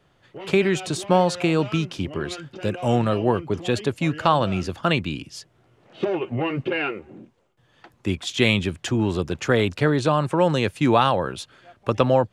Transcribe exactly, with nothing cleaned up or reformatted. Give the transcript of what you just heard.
caters to small-scale beekeepers that own or work with just a few colonies of honeybees. Sold at one ten. The exchange of tools of the trade carries on for only a few hours, but the more